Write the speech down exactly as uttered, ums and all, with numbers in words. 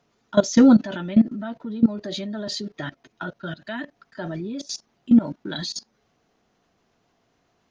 Al seu enterrament va acudir molta gent de la ciutat, el clergat, cavallers i nobles.